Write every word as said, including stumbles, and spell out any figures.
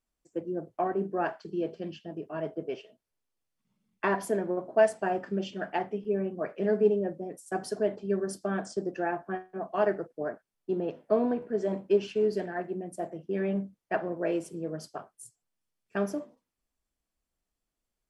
that you have already brought to the attention of the Audit Division. Absent a request by a commissioner at the hearing or intervening events subsequent to your response to the draft final audit report, you may only present issues and arguments at the hearing that were raised in your response. Council?